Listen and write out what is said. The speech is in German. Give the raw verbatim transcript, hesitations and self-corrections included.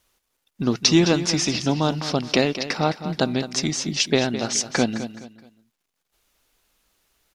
Notieren Sie sich Nummern von Geldkarten, damit Sie sie sperren lassen können.